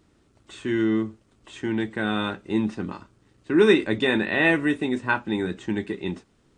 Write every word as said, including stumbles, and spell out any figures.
to tunica intima. So really, again, everything is happening in the tunica intima.